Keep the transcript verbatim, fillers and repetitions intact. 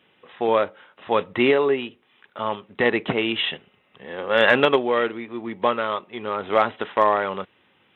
for for daily um, dedication. You know, another word we we burn out, you know, as Rastafari on a